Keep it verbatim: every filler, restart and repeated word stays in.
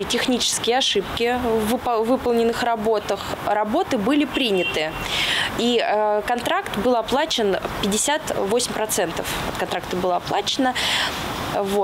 Технические ошибки в выполненных работах, работы были приняты. И э, контракт был оплачен, пятьдесят восемь процентов от контракта было оплачено. Вот.